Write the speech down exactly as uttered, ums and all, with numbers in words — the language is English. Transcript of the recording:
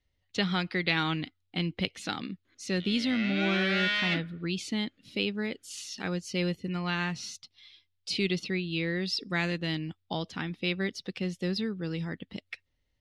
to hunker down and pick some. So these are more kind of recent favorites, I would say within the last two to three years rather than all-time favorites, because those are really hard to pick.